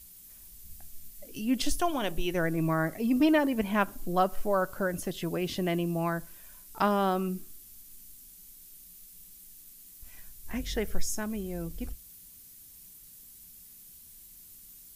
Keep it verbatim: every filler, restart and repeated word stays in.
you just don't want to be there anymore. You may not even have love for a current situation anymore. Um, actually, for some of you, give